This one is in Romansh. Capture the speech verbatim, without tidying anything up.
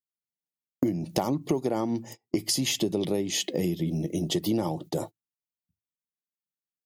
Ün tal program exista dal rest eir in Engiadin'Auta.